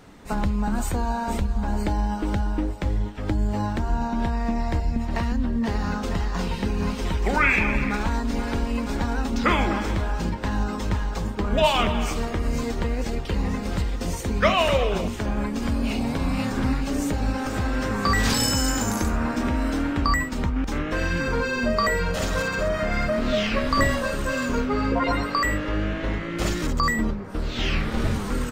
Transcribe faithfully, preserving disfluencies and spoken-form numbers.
By my side, my love, alive. And now I hear three, my name, two, one, go!